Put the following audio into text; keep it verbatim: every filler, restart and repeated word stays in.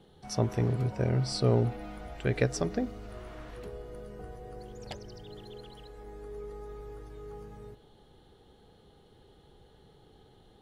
something over there. So, do I get something?